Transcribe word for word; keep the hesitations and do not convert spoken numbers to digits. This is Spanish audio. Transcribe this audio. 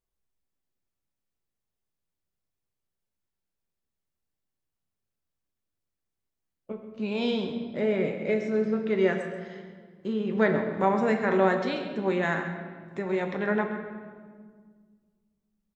Ok, eh, eso es lo que querías. Y bueno, vamos a dejarlo allí. Te voy a, te voy a poner una